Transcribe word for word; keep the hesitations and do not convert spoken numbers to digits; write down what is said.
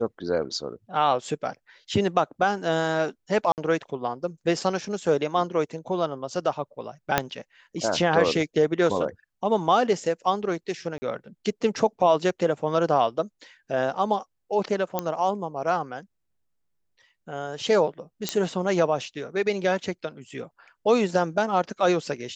Çok güzel bir soru. Aa, süper. Şimdi bak ben e, hep Android kullandım ve sana şunu söyleyeyim, Android'in kullanılması daha kolay bence. Heh, İçine her şeyi doğru. ekleyebiliyorsun. Kolay. Ama maalesef Android'de şunu gördüm. Gittim çok pahalı cep telefonları da aldım. E, ama o telefonları almama rağmen e, şey oldu. Bir süre sonra yavaşlıyor ve beni gerçekten üzüyor. O yüzden ben artık iOS'a geçtim.